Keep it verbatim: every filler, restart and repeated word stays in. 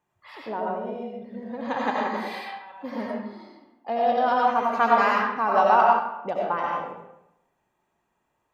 เราเล่นเออทำทำนะทำแล้วก็เดี๋ยวไป